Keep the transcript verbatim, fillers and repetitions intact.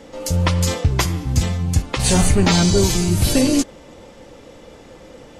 Just remember we think